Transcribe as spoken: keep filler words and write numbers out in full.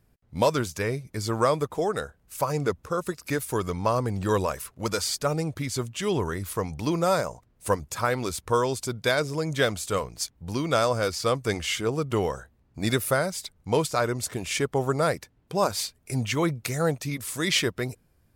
Mother's Day is around the corner. Find the perfect gift for the mom in your life with a stunning piece of jewelry from Blue Nile. From timeless pearls to dazzling gemstones, Blue Nile has something she'll adore. Need it fast? Most items can ship overnight. Plus, enjoy guaranteed free shipping